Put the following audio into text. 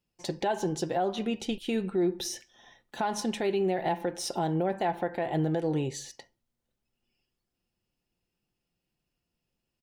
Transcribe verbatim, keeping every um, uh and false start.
to dozens of L G B T Q groups concentrating their efforts on North Africa and the Middle East.